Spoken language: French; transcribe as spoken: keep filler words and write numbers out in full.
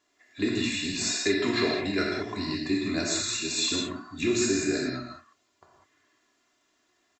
L'édifice est aujourd'hui la propriété d'une association diocésaine.